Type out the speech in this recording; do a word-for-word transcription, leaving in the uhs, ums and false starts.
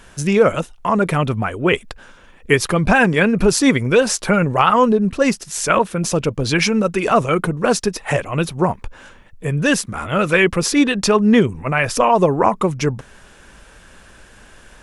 the earth on account of my weight. Its companion, perceiving this, turned round and placed itself in such a position that the other could rest its head on its rump. In this manner they proceeded till noon, when I saw the rock of Gibraltar